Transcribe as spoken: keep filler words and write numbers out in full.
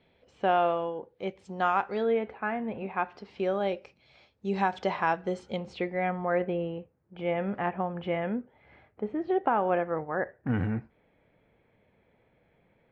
So it's not really a time that you have to feel like you have to have this Instagram worthy gym, at home gym. This is about whatever works. Mm-hmm.